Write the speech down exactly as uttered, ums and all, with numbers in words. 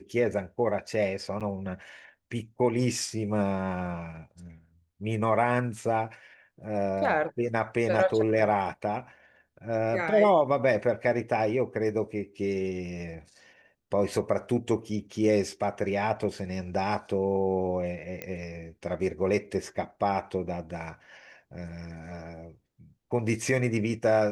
Chiesa ancora c'è, sono una piccolissima eh, minoranza eh, Certo, appena appena però c'è tollerata. Eh, okay. però vabbè, per carità, io credo che, che poi soprattutto chi, chi è espatriato, se n'è andato, è, è- è, tra virgolette, scappato da, da, eh, condizioni di vita